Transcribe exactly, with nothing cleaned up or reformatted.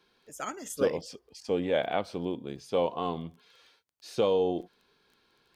It's honestly. So, so, so yeah, absolutely. So, um, so